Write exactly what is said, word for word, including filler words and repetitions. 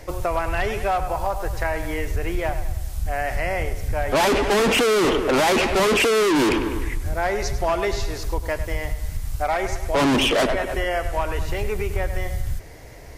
तो तवानाई का बहुत अच्छा ये जरिया है इसका। Rice polish, rice polish, rice polish इसको कहते हैं, राइस पॉलिश कहते हैं, पॉलिशिंग भी कहते हैं।